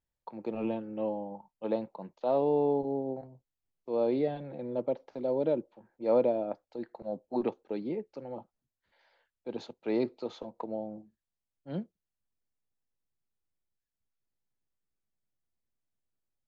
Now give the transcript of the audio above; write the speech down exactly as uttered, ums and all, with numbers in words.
como que no le han, no, no le han encontrado todavía en, en la parte laboral, pues. Y ahora estoy como puros proyectos nomás, pero esos proyectos son como... ¿Mm?